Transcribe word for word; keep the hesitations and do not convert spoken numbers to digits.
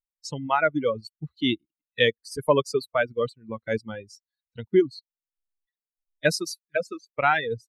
são maravilhosos. Porque é, você falou que seus pais gostam de locais mais tranquilos. Essas, essas praias,